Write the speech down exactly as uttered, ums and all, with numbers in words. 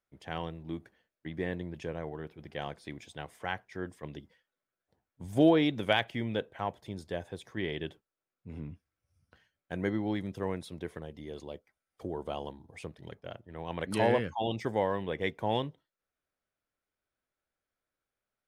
Talon, Luke rebanding the Jedi Order through the galaxy, which is now fractured from the void, the vacuum that Palpatine's death has created. Mm-hmm. And maybe we'll even throw in some different ideas like Tor Valum or something like that. You know, I'm going to call yeah, up yeah. Colin Trevorrow. I'm like, hey, Colin,